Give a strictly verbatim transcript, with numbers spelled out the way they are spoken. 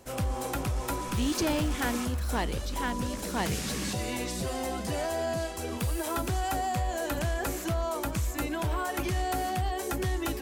دیجی حمید خارجی حمید خارجی چی شده اون همه